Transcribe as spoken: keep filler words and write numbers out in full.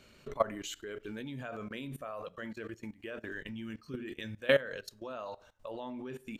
part of your script, and then you have a main file that brings everything together, and you include it in there as well, along with the